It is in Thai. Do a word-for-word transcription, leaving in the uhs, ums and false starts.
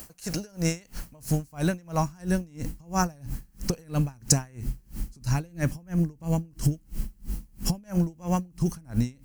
คิดเรื่องนี้มาฟูมไฟเรื่องนี้มาร้องไห้เรื่องนี้เพราะว่าอะไรตัวเองลำบากใจสุดท้ายแล้วไงพ่อแม่มึงรู้ป่ะว่ามึงทุกข์พ่อแม่มึงรู้ป่ะว่ามึงทุกข์ขนาดนี้